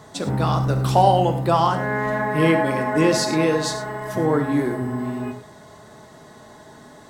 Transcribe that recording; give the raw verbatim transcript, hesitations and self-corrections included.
of God, the call of God, amen, this is for you.